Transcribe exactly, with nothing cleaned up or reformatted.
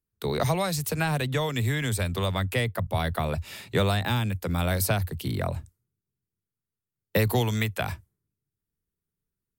Haluaisitko nähdä Jouni Hynysen tulevan keikkapaikalle jollain äänettömällä sähkökiijalla? Ei kuulu mitään.